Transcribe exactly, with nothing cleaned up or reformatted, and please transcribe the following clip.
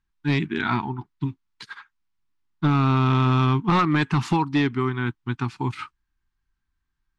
Neydi ya, unuttum. Aa, ha, Metafor diye bir oyun, evet, Metafor.